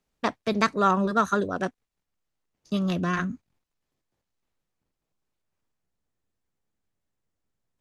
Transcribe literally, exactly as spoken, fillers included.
แบบเป็นนักร้องหรือเปล่าเขาหรือว่าแบบยังไงบ้าง